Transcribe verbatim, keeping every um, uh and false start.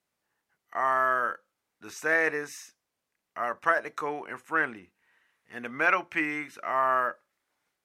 are the saddest, are practical and friendly. And the metal pigs are